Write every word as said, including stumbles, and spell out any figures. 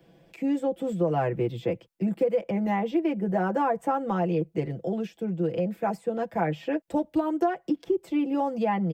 iki yüz otuz dolar verecek. Ülkede enerji ve gıdada artan maliyetlerin oluşturduğu enflasyona karşı toplamda iki trilyon yen